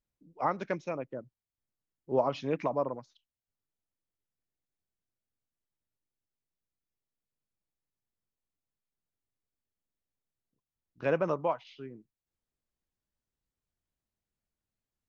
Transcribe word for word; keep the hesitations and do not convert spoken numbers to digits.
عنده كام سنه كام وعشان يطلع بره مصر؟ غالبا اربعة وعشرين.